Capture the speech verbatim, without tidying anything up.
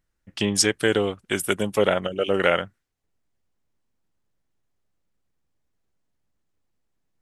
quince, pero esta temporada no lo lograron.